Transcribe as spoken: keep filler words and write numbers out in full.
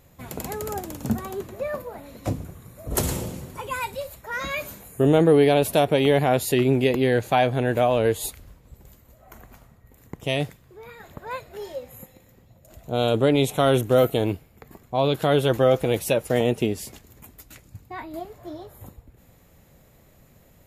I got this card. Remember, we gotta stop at your house so you can get your five hundred dollars. Okay? Brittany's. Uh, Brittany's car is broken. All the cars are broken except for Auntie's. Not Auntie's.